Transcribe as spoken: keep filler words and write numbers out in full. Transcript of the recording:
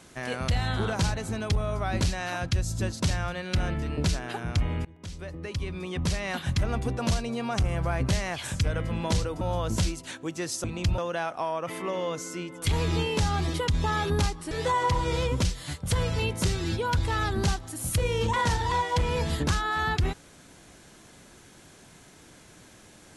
Get down. Who the hottest in the world right now? Just touched down in London town. Bet they give me a pound. Tell them put the money in my hand right now. Set up a motor, more seats. We just need mowed out all the floor seats. Take me on a trip I'd like today. Take me to New York, I'd love to see L A. I